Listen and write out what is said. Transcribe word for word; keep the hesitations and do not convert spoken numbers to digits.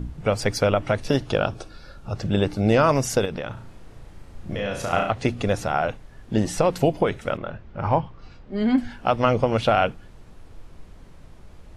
bra sexuella praktiker, att, att det blir lite nyanser i det. Med så här, artikeln är så här: Lisa har två pojkvänner. Jaha. Mm. Att man kommer så här,